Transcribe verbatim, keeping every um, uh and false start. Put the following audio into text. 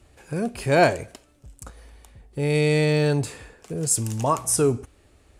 Okay. And this matzo